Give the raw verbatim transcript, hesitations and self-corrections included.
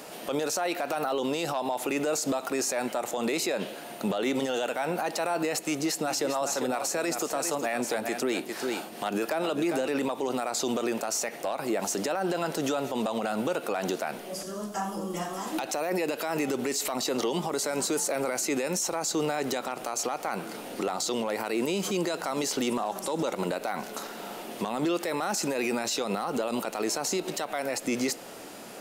Pemirsa, Ikatan Alumni Home of Leaders Bakri Center Foundation kembali menyelenggarakan acara D S D Gs National Seminar Series dua ribu dua puluh tiga, menghadirkan lebih dari lima puluh narasumber lintas sektor yang sejalan dengan tujuan pembangunan berkelanjutan. Acara yang diadakan di The Bridge Function Room, Horizon Suites and Residence, Rasuna, Jakarta Selatan, berlangsung mulai hari ini hingga Kamis lima Oktober mendatang. Mengambil tema sinergi nasional dalam katalisasi pencapaian S D Gs